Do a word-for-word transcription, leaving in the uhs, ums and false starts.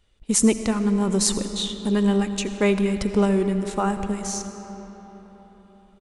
He snicked down another switch, and an electric radiator glowed in the fireplace.